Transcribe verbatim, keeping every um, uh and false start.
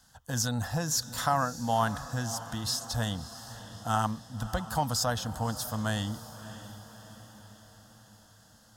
is in his current mind his best team. Um, the big conversation points for me